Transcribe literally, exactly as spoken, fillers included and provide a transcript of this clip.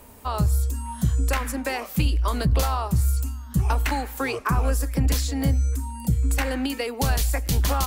Dancing bare feet on the glass. A full three hours of conditioning, telling me they were second class.